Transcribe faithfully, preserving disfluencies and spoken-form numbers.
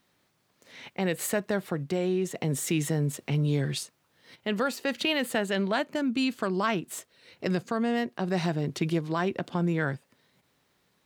And it's set there for days and seasons and years. In verse fifteen, it says, and let them be for lights in the firmament of the heaven to give light upon the earth.